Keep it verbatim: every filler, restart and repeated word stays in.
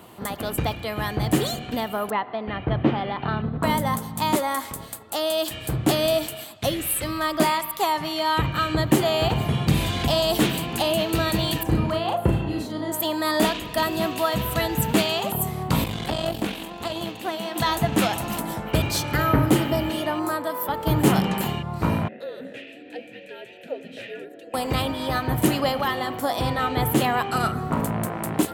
Michael Spector on the beat, never rapping a cappella. Umbrella, Ella, eh, eh, ace in my glass, caviar on the plate. Eh, eh, money to waste. You should have seen that look on your boyfriend's face. Eh, ain't playing by the book. Bitch, I don't even need a motherfucking hook. When ninety on the freeway while I'm putting on mascara, uh